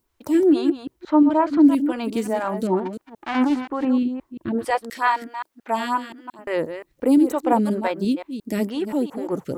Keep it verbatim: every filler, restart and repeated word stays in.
बिथांनि सम्रा सम्रिफोरनि गेजेराव दं अमरीश पुरी, अमजद खान, प्राण आरो प्रेम च'पड़ामोन बायदि गागि फावखुंगुरफोर।